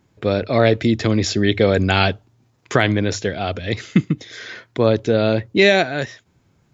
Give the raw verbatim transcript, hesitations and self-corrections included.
but R I P Tony Sirico and not Prime Minister Abe. But uh, yeah,